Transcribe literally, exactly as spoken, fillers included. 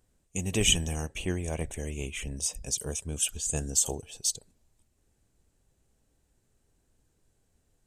In addition, there are periodic variations as Earth moves within the solar system.